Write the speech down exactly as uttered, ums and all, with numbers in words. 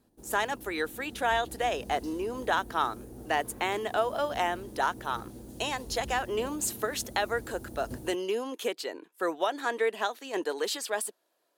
Sign up for your free trial today at Noom dot com. That's N O O M dot com. And check out Noom's first ever cookbook, The Noom Kitchen, for one hundred healthy and delicious recipes.